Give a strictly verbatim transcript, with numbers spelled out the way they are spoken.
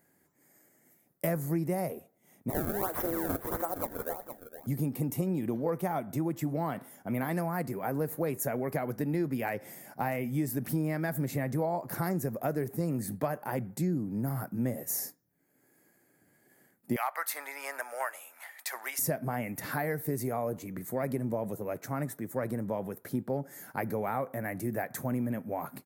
every day. Now, you can continue to work out, do what you want. I mean, I know I do. I lift weights. I work out with the newbie. I, I use the P E M F machine. I do all kinds of other things, but I do not miss the opportunity in the morning to reset my entire physiology before I get involved with electronics, before I get involved with people. I go out and I do that twenty minute walk.